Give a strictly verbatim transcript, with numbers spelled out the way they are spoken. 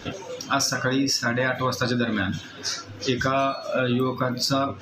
आज सकाळी साडेआठ वाजताच्या दरम्यान एका युवकाचा